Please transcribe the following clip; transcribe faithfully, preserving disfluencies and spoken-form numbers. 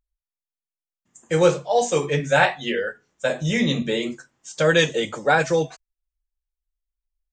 It was also in that year that Union Bank started a gradual